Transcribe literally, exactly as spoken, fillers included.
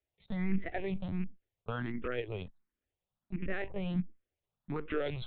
experience everything. Burning brightly. Exactly. What drugs